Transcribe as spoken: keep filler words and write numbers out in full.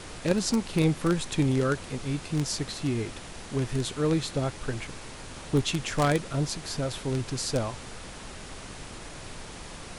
Edison came first to New York in eighteen sixty-eight with his early stock printer, which he tried unsuccessfully to sell.